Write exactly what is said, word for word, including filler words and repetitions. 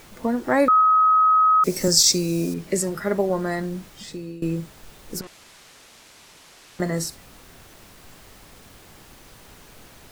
important writer because she is an incredible woman. She is a feminist.